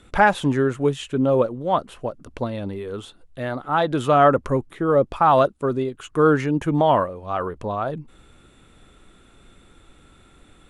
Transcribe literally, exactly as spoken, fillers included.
Passengers wish to know at once what the plan is, and I desire to procure a pilot for the excursion tomorrow, I replied.